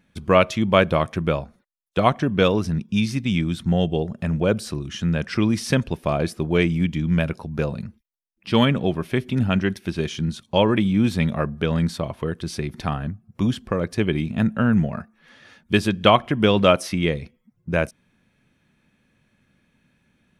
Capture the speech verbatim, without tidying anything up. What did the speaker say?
is brought to you by Doctor Bill. Doctor Bill is an easy-to-use mobile and web solution that truly simplifies the way you do medical billing. Join over fifteen hundred physicians already using our billing software to save time, boost productivity, and earn more. Visit d r bill dot c a. That's